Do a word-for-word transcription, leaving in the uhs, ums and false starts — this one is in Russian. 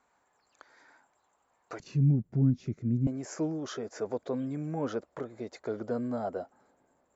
Почему Пончик меня не слушается? Вот он не может прыгать когда надо.